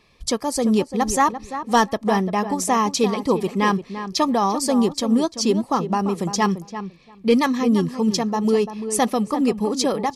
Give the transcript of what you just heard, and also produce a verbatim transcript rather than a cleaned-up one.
cho các doanh nghiệp lắp ráp và tập đoàn đa quốc gia trên lãnh thổ Việt Nam, trong đó doanh nghiệp trong nước chiếm khoảng ba mươi phần trăm. Đến năm hai nghìn không trăm ba mươi, sản phẩm công nghiệp hỗ trợ đáp